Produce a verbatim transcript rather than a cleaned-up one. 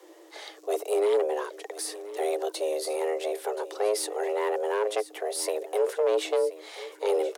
With inanimate objects, they're able to use the energy from a place or inanimate object to receive information and